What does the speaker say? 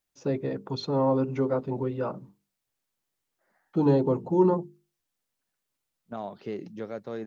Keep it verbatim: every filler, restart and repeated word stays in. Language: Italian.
sai che possono aver giocato in quegli anni. Tu ne hai qualcuno? No, che giocatori